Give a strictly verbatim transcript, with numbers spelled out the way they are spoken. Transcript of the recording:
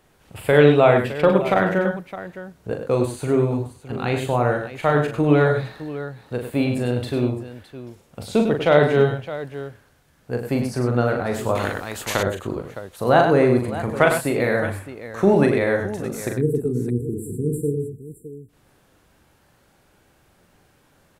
a fairly large turbocharger that goes through an ice water charge cooler that feeds into a supercharger that feeds through another ice water charge cooler. So that way we can compress the air, cool the air to a significant increase in density.